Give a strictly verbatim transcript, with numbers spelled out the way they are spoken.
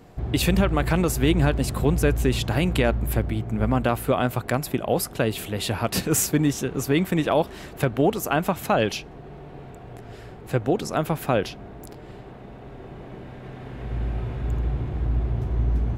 Ich finde halt, man kann deswegen halt nicht grundsätzlich Steingärten verbieten, wenn man dafür einfach ganz viel Ausgleichsfläche hat. Das finde ich, deswegen finde ich auch, Verbot ist einfach falsch. Verbot ist einfach falsch.